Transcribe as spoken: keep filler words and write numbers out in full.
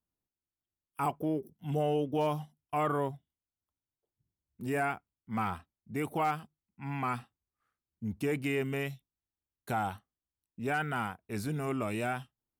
akwụmụgwọ ọrụ ya ma dịkwa mma, nke ga-eme ka ya na ezinụlọ ya